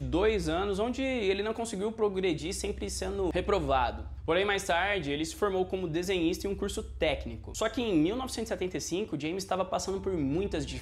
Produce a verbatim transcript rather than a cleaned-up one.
dois anos, onde ele não conseguiu progredir, sempre sendo reprovado. Porém, mais tarde, ele se formou como desenhista em um curso técnico. Só que em mil novecentos e setenta e cinco, James estava passando por muitas dificuldades.